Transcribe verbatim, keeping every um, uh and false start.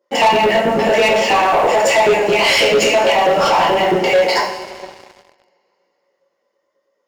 Materion ymweliaethau o faterion iechyd diogelwch a hynendid.